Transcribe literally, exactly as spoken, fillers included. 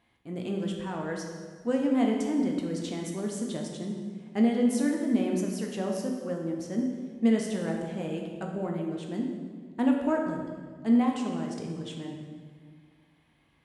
In the English powers, William had attended to his Chancellor's suggestion and had inserted the names of Sir Joseph Williamson, minister at The Hague, a born Englishman, and of Portland, a naturalized Englishman.